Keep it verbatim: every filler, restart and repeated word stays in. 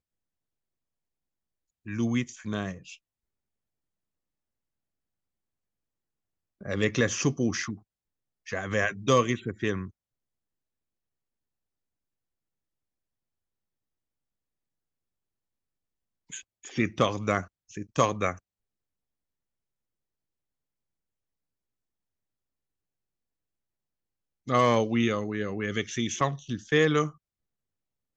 Louis de Funès. Avec la soupe aux choux. J'avais adoré ce film. C'est tordant. C'est tordant. Ah oui, ah oui, ah oui. Avec ces sons qu'il fait, là.